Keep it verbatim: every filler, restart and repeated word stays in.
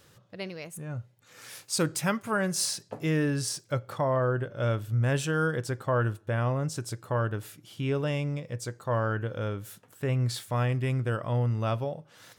But anyways. Yeah. So temperance is a card of measure. It's a card of balance. It's a card of healing. It's a card of things finding their own level.